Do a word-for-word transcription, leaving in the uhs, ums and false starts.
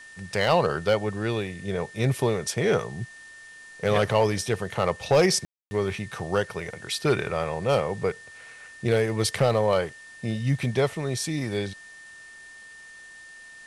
downer that would really, you know, influence him. And yeah. like all these different kind of places, whether he correctly understood it, I don't know. But, you know, it was kind of like, you can definitely see that